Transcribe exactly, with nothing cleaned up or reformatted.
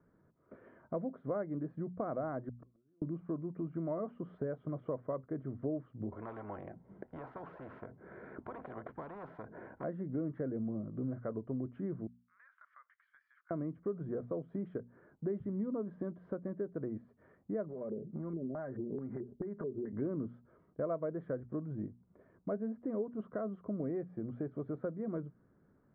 A Volkswagen decidiu parar de produzir um dos produtos de maior sucesso na sua fábrica de Wolfsburg, na Alemanha, e a salsicha. Por incrível que pareça, a gigante alemã do mercado automotivo, nessa fábrica especificamente, produzia salsicha desde mil novecentos e setenta e três, e agora, em homenagem ou em respeito aos veganos, ela vai deixar de produzir. Mas existem outros casos como esse, não sei se você sabia, mas